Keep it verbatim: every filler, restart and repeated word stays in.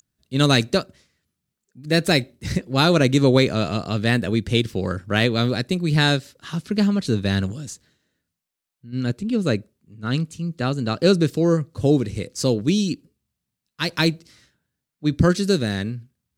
You know, like, don't, that's like, why would I give away a, a, a van that we paid for, right? I think we have, I forget how much the van was. I think it was like nineteen thousand dollars. It was before COVID hit. So we, I, I, we purchased the van.